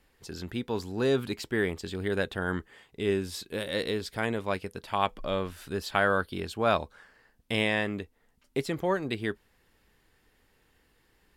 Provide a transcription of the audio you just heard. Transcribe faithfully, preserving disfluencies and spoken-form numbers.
And people's lived experiences, you'll hear that term, is is kind of like at the top of this hierarchy as well. And it's important to hear